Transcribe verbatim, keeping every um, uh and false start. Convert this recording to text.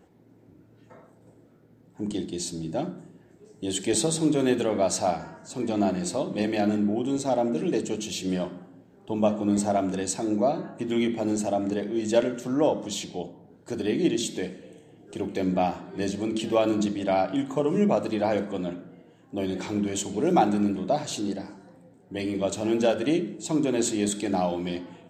함께 읽겠습니다. 예수께서 성전에 들어가사 성전 안에서 매매하는 모든 사람들을 내쫓으시며 돈 바꾸는 사람들의 상과 비둘기 파는 사람들의 의자를 둘러 부시고 그들에게 이르시되 기록된 바 내 집은 기도하는 집이라 일컬음을 받으리라 하였거늘 너희는 강도의 소굴을 만드는도다 하시니라. 맹인과 전원자들이 성전에서 예수께 나오매